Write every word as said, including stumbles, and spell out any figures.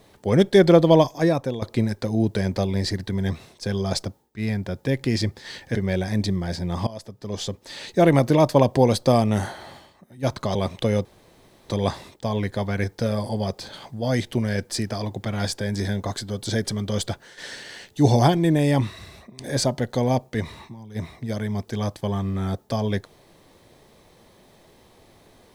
voi nyt tietyllä tavalla ajatellakin, että uuteen talliin siirtyminen sellaista pientä tekisi. Eli meillä ensimmäisenä haastattelussa Jari-Matti Latvala puolestaan jatkaalla Toyotalla. Tallikaverit ovat vaihtuneet siitä alkuperäisestä ensin kaksituhattaseitsemäntoista Juho Hänninen ja Esa-Pekka Lappi oli Jari-Matti Latvalan talli